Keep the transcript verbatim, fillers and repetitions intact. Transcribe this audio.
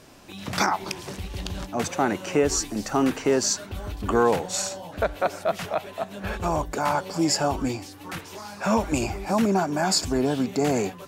Pow! I was trying to kiss and tongue kiss girls. Oh God, please help me. Help me. Help me not masturbate every day.